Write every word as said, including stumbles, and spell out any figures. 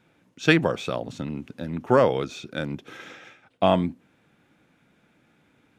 save ourselves and, and grow. As, and um,